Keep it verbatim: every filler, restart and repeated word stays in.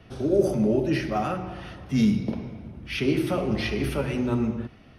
Hochmodisch war, die Schäfer und Schäferinnen